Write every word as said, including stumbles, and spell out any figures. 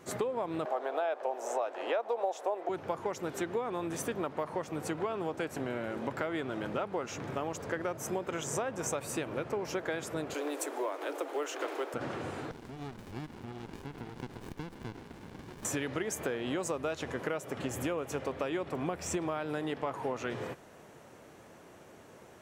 Что вам напоминает он сзади? Я думал, что он будет похож на Тигуан. Он действительно похож на Тигуан вот этими боковинами, да, больше. Потому что, когда ты смотришь сзади совсем, это уже, конечно, не Тигуан. Это больше какой-то серебристая. Ее задача как раз-таки сделать эту Тойоту максимально не похожей